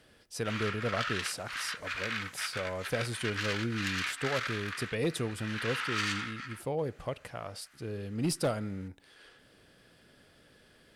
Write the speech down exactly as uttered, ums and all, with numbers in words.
selvom det var det, der var blevet sagt oprindeligt. Så Færdselsstyrelsen var ude i et stort øh, tilbagetog, som vi drøftede i, i, i forrige podcast. Øh, ministeren